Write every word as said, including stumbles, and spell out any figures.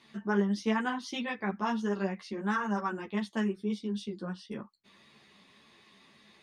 valenciana siga capaç de reaccionar davant aquesta difícil situació.